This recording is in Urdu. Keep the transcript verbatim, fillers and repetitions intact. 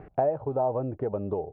اے خداوند کے بندو